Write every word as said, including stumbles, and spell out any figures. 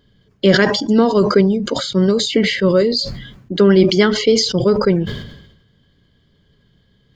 est rapidement reconnu pour son eau sulfureuse, dont les bienfaits sont reconnus.